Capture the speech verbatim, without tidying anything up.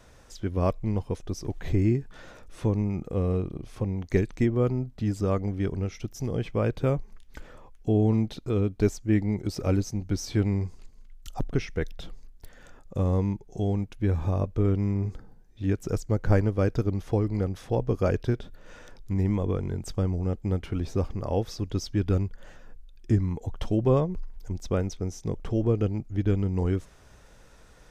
Wir warten noch auf das Okay von, äh, von Geldgebern, die sagen, wir unterstützen euch weiter. Und äh, deswegen ist alles ein bisschen abgespeckt. Ähm, und wir haben jetzt erstmal keine weiteren Folgen dann vorbereitet, nehmen aber in den zwei Monaten natürlich Sachen auf, sodass wir dann im Oktober, am zweiundzwanzigsten Oktober, dann wieder eine neue